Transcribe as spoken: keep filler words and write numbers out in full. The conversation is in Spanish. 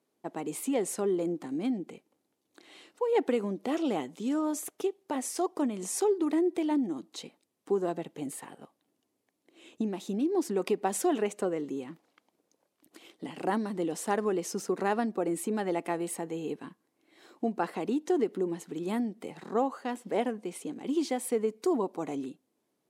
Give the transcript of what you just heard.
Aparecía el sol lentamente. Voy a preguntarle a Dios qué pasó con el sol durante la noche, pudo haber pensado. Imaginemos lo que pasó el resto del día. Las ramas de los árboles susurraban por encima de la cabeza de Eva. Un pajarito de plumas brillantes, rojas, verdes y amarillas se detuvo por allí.